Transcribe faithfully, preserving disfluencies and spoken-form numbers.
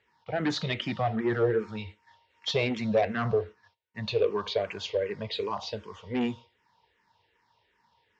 But I'm just going to keep on reiteratively changing that number until it works out just right. It makes it a lot simpler for me.